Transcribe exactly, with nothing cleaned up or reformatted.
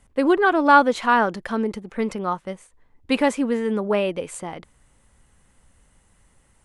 They would not allow the child to come into the printing office, because he was in the way, they said.